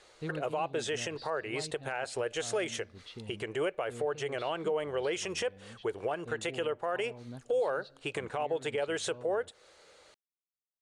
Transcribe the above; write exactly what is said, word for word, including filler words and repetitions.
of opposition parties to pass legislation. He can do it by forging an ongoing relationship with one particular party, or he can cobble together support